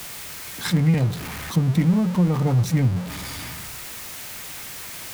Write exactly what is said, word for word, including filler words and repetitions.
Genial, continúa con la grabación.